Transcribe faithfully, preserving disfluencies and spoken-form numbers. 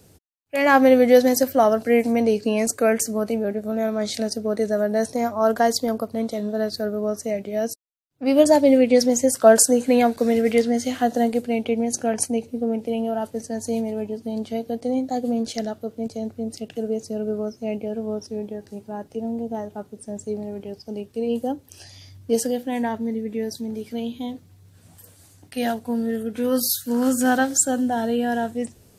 Friend आप मेरे videos में से फ्लावर प्रिंट में देख रही हैं। स्कर्ट्स बहुत ही ब्यूटीफुल हैं और माशाल्लाह से बहुत ही ज़बरदस्त हैं। और गाइस मैं आपको अपने चैनल पर और भी बहुत से आइडियाज़ व्यूअर्स आप मेरे वीडियोस में से स्कर्ट्स देख रही हैं। आपको मेरे वीडियोस में से हर तरह के प्रिंटेड में स्कर्ट्स देखने को मिलती रहेंगे और आप इस तरह से मेरे वीडियोस में एंजॉय करते रहें, ताकि मैं इंशाल्लाह आपको अपने चैनल पर सेट कर ऐसे और भी बहुत से आइडिया और बहुत सी वीडियोस लेकर आती रहूँगी। गाइस आप इस तरह से मेरे वीडियोज़ को देखते रहिएगा। जैसे कि फ्रेंड आप मेरी वीडियोज़ में देख रहे हैं कि आपको मेरी वीडियोज़ बहुत ज़्यादा पसंद आ रही है और आप इस